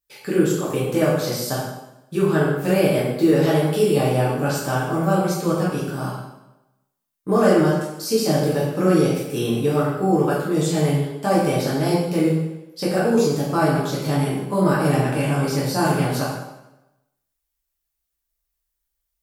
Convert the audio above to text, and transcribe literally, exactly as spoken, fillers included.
Kryuskofin teoksessa Johan Freden työ hänen kirjailijanurastaan on valmis tuota pikaa. Molemmat sisältyvät projektiin, johon kuuluvat myös hänen taiteensa näyttely sekä uusintapainokset hänen oma elämäkerrallisen sarjansa